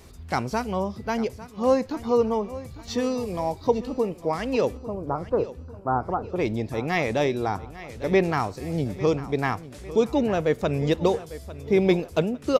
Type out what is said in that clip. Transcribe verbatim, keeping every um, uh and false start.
cảm giác nó đa nhiệm hơi thấp hơn thôi, chứ nó không thấp hơn quá nhiều, không đáng kể. Và các bạn có thể nhìn thấy ngay ở đây là cái bên nào sẽ nhỉnh hơn bên nào. Cuối cùng là về phần nhiệt độ thì mình ấn tượng